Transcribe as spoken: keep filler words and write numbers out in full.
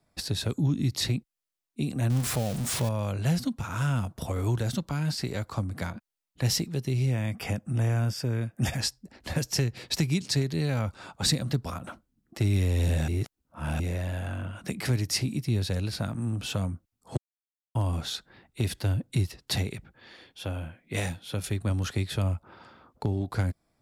kaste sig ud i ting, en eller anden form for, lad os nu bare prøve, lad os nu bare se at komme i gang. Lad os se, hvad det her kan. Lad os, lad os, lad os til, stikke ild til det og, og se, om det brænder. Det er ja, den kvalitet i os alle sammen, som os efter et tab. Så ja, så fik man måske ikke så gode karakterer